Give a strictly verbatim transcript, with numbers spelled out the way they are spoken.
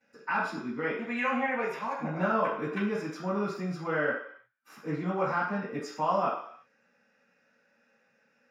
It's absolutely great. Yeah, but you don't hear anybody talking about no, it. No, the thing is, it's one of those things where, you know what happened? It's Fallout.